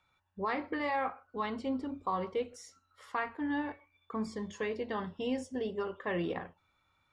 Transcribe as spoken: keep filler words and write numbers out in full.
While Blair went into politics, Falconer concentrated on his legal career.